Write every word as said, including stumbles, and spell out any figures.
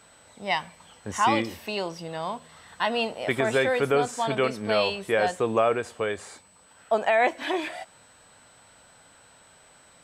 Yeah, and how see, it feels, you know. I mean, because for like, sure for it's those not one who of don't know, yeah, it's the loudest place on Earth.